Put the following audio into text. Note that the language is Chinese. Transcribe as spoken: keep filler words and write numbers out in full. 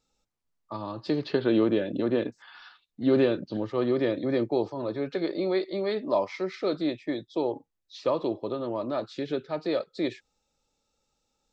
啊，这个确实有点有点有点怎么说，有点有点过分了。就是这个，因为因为老师设计去做小组活动的话，那其实他这样这